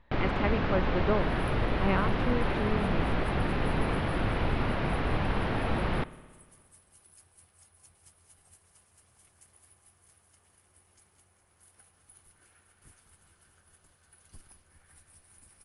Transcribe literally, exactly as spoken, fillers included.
As Tabby closed the door, I asked her if she was missing.